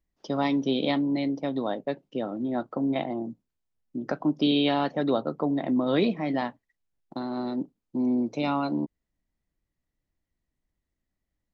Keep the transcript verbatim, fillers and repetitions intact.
Theo anh thì em nên theo đuổi các kiểu như là công nghệ, các công ty ờ, theo đuổi các công nghệ mới, hay là ờ, ừm, theo